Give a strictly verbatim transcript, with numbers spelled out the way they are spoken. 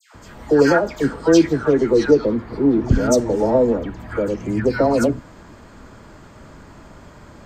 So we're not encouraging her to go get them. Ooh, now the long one. Got to do the bottom.